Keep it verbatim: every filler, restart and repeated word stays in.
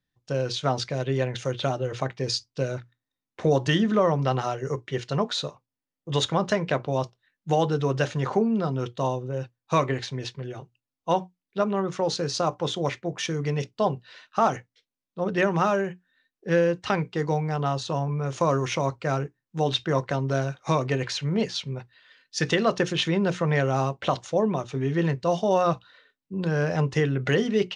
att svenska regeringsföreträdare faktiskt pådyvlar om den här uppgiften också. Och då ska man tänka på att vad är då definitionen utav högerextremistmiljön? Ja, lämnar vi för oss i Säpos årsbok tjugo nitton. Här, det är de här eh, tankegångarna som förorsakar våldsbejakande högerextremism. Se till att det försvinner från era plattformar, för vi vill inte ha en till Breivik